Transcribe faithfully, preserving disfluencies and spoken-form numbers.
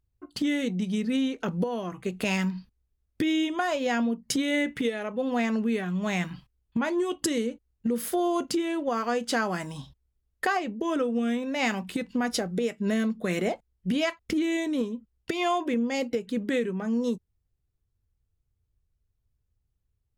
tye i digiri aboro keken pii ma iyamo tye pyera abongwen wiye angwen ma nyuti lupur tye woko i cawani ka ibolo wangi neno kit ma cabit nen kwede byek tye ni pinyo bi medde ki bedo mangic.